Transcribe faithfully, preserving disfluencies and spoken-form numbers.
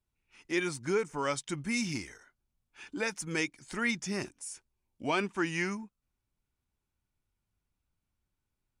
It is good for us to be here. Let's make three tents, one for you,